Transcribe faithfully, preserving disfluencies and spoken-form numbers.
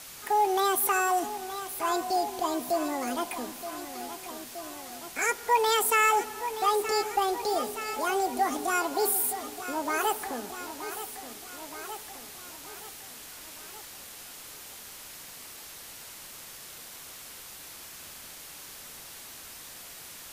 को नया साल ट्वेंटी ट्वेंटी मुबारक हो। आपको नया साल ट्वेंटी ट्वेंटी यानी दो हज़ार बीस मुबारक हो।